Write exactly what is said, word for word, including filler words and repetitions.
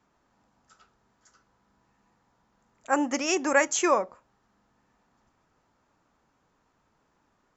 андрей дурачок